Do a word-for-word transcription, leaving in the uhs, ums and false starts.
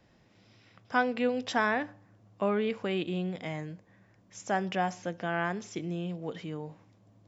Pang Guek Cheng Ore Huiying and Sandrasegaran Sidney Woodhull